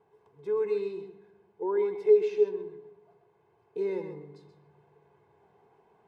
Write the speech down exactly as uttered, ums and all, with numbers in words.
duty, orientation, end.